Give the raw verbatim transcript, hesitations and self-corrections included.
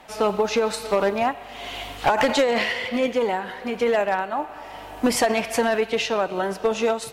z toho Božieho stvorenia. A keďže nedeľa, nedeľa ráno, my sa nechceme vytešovať len z Božieho